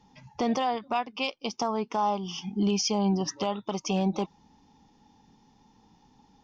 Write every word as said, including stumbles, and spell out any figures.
Dentro del parque está ubicado el Liceo Industrial Presidente Perón.